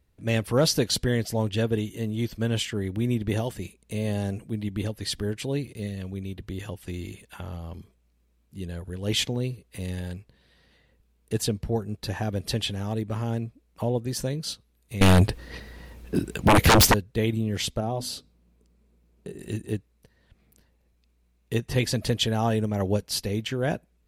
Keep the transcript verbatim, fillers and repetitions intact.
Man, for us to experience longevity in youth ministry, we need to be healthy, and we need to be healthy spiritually, and we need to be healthy, um, you know, relationally, and it's important to have intentionality behind all of these things. And when it comes to dating your spouse, it, it it takes intentionality no matter what stage you're at.